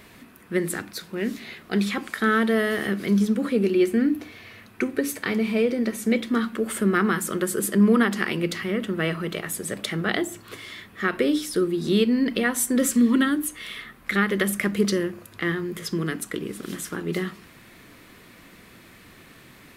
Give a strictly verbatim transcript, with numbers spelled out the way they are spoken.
Vince abzuholen. Und ich habe gerade in diesem Buch hier gelesen, du bist eine Heldin, das Mitmachbuch für Mamas. Und das ist in Monate eingeteilt. Und weil ja heute der erste September ist, habe ich, so wie jeden ersten des Monats, gerade das Kapitel ähm, des Monats gelesen. Und das war wieder